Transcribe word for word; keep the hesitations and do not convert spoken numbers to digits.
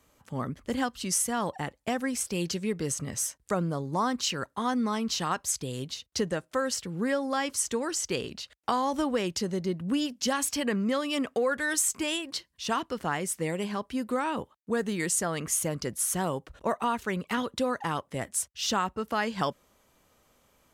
that helps you sell at every stage of your business. From the launch your online shop stage to the first real-life store stage, all the way to the did we just hit a million orders stage? Shopify's there to help you grow. Whether you're selling scented soap or offering outdoor outfits, Shopify helps.